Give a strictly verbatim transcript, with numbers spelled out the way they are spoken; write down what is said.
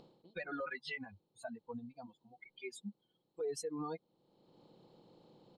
pero lo rellenan, o sea, le ponen, digamos, como que queso, puede ser uno de